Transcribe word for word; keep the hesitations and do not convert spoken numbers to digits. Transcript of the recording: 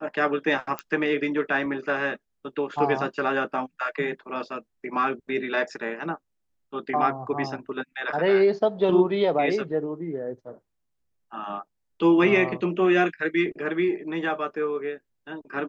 अ, क्या बोलते हैं, हफ्ते में एक दिन जो टाइम मिलता है तो दोस्तों के साथ हाँ चला जाता हूँ, ताकि थोड़ा सा दिमाग भी रिलैक्स रहे, है ना। तो दिमाग हाँ को भी हाँ। संतुलन में अरे रखना है। ये सब तो जरूरी है ये भाई, सब, जरूरी है ये सब। हाँ। तो वही है कि हाँ तुम तो यार घर भी घर भी नहीं जा पाते होगे, हैं? घर